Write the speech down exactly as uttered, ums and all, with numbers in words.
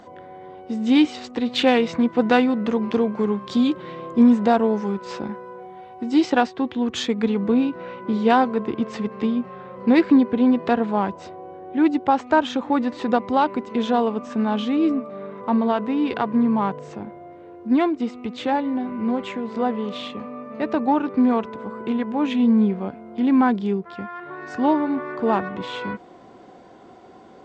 Здесь, встречаясь, не подают друг другу руки и не здороваются. Здесь растут лучшие грибы, и ягоды, и цветы, но их не принято рвать. Люди постарше ходят сюда плакать и жаловаться на жизнь, а молодые обниматься. Днем здесь печально, ночью зловеще. Это город мертвых, или Божья Нива, или могилки, словом, кладбище.